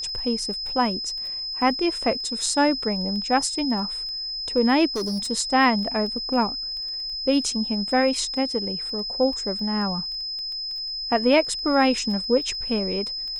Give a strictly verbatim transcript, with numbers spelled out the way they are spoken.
piece of plate had the effect of sobering them just enough to enable them to stand over Gluck, beating him very steadily for a quarter of an hour, at the expiration of which period